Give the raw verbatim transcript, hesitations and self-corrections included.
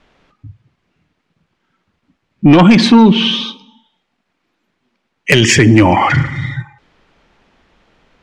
No Jesús, el Señor.